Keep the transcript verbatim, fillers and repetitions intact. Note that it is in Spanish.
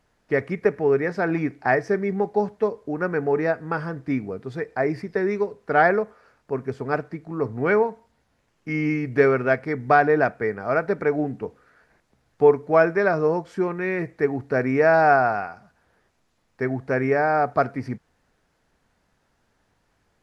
que aquí te podría salir a ese mismo costo una memoria más antigua. Entonces ahí sí te digo, tráelo porque son artículos nuevos y de verdad que vale la pena. Ahora te pregunto, ¿por cuál de las dos opciones te gustaría, te gustaría participar?